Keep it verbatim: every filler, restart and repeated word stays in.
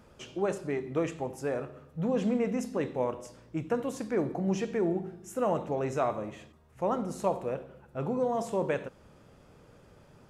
U S B dois ponto zero, duas mini DisplayPorts e tanto o C P U como o G P U serão atualizáveis. Falando de software, a Google lançou a beta